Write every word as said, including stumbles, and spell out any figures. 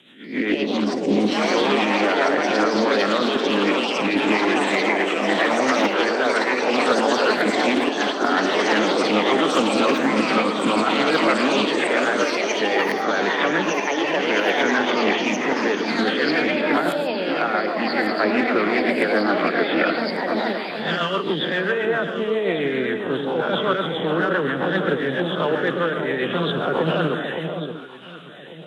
Senador, usted hace pues, pocas horas estuvo en una reunión con el presidente Gustavo Petro, de eso nos está contando.